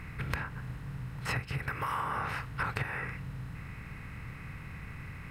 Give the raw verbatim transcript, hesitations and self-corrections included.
Taking them off. Okay.